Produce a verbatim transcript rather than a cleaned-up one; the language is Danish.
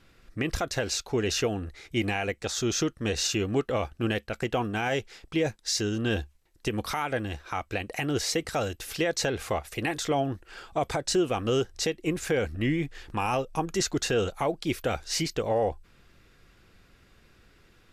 Mindretalskoalitionen i Naalakkersuisut med Siumut og Nunatta-Qitornai bliver siddende. Demokraterne har blandt andet sikret et flertal for finansloven, og partiet var med til at indføre nye, meget omdiskuterede afgifter sidste år.